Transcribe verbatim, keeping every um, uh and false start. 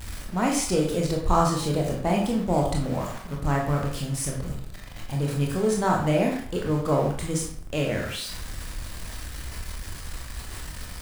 My stake is deposited at the bank in Baltimore, replied Barbicane simply, and if Nicholl is not there, it will go to his heirs.